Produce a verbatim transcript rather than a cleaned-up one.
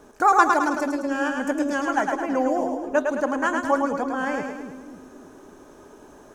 ก็มันกำลังจะมีงานมันจะมีงานเมื่อไหร่ก็ไม่รู้แล้วคุณจะมานั่งทนอยู่ทำไม